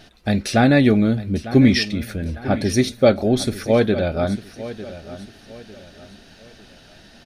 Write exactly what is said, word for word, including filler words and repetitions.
Ein kleiner Junge mit Gummistiefeln hatte sichtbar große Freude daran,